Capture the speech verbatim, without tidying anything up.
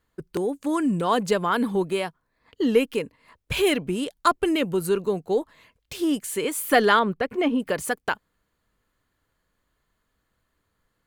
تو وہ نوجوان ہو گیا لیکن پھر بھی اپنے بزرگوں کو ٹھیک سے سلام تک نہیں کر سکتا۔